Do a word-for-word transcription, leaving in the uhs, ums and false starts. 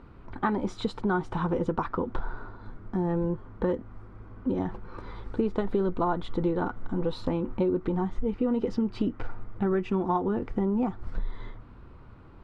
and it's just nice to have it as a backup. Um, but yeah, please don't feel obliged to do that. I'm just saying it would be nice. If you want to get some cheap original artwork, then yeah,